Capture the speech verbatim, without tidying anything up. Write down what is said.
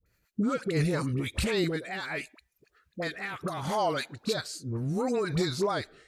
Look at him, became an, an alcoholic, just ruined his life.